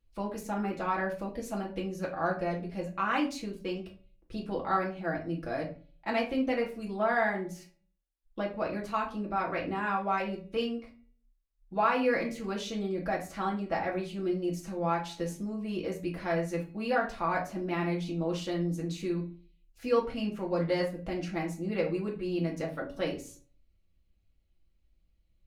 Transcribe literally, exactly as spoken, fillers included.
focus on my daughter, focus on the things that are good, because I too think people are inherently good. And I think that if we learned, like what you're talking about right now, why you think, why your intuition and your gut's telling you that every human needs to watch this movie is because if we are taught to manage emotions and to feel pain for what it is, but then transmute it, we would be in a different place.